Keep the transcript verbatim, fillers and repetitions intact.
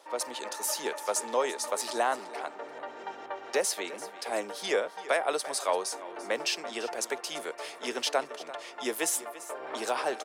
was mich interessiert, was neu ist, was ich lernen kann. Deswegen teilen hier bei Alles muss raus Menschen ihre Perspektive, ihren Standpunkt, ihr Wissen, ihre Haltung.